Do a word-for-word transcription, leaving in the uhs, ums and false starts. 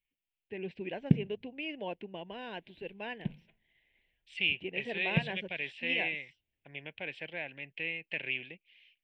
te lo estuvieras haciendo tú mismo, a tu mamá, a tus hermanas, si Sí, tienes eso, eso hermanas, me a tus tías. parece, a mí me parece realmente terrible